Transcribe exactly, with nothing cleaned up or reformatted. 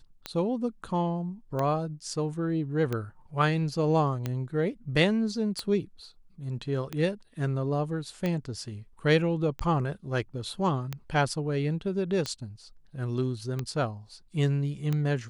So the calm, broad, silvery river winds along in great bends and sweeps, until it and the lover's fantasy, cradled upon it like the swan, pass away into the distance and lose themselves in the immeasurable.